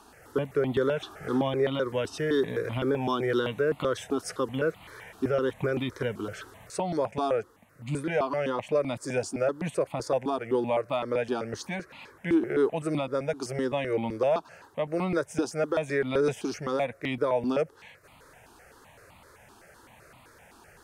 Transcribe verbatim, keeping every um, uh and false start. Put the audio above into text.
döngələr, maneələr var ki, həmin maneələrdə qarşısına çıxa bilər, idarə etməni də itirə bilər. Son vaxtlar güclü yağan yağışlar nəticəsində bir çox fəsadlar yollarda əmələ gəlmişdir. Bir, o cümlədən də Qızmeydan yolunda və bunun nəticəsində bəzi yerlərdə sürüşmələr qeydə alınıb.